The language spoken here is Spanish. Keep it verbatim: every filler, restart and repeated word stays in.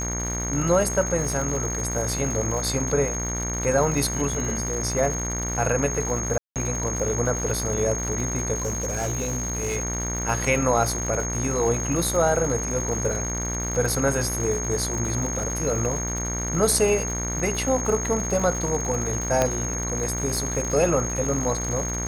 no está pensando lo que está haciendo, ¿no? Siempre que da un discurso uh-huh. presidencial, arremete contra alguien, contra alguna personalidad política, contra alguien eh, ajeno a su partido, o incluso ha arremetido contra personas de, de, de su mismo partido, ¿no? No sé, de hecho creo que un tema tuvo con el tal, con este sujeto Elon, Elon Musk, ¿no?